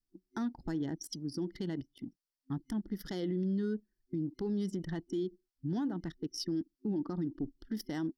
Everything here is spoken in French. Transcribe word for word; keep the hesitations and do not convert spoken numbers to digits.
incroyable si vous ancrez l'habitude. Un teint plus frais et lumineux, une peau mieux hydratée, moins d'imperfections ou encore une peau plus ferme